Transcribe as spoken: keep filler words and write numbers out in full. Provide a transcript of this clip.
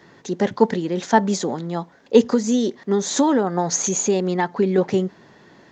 per coprire il fabbisogno, e così non solo non si semina quello che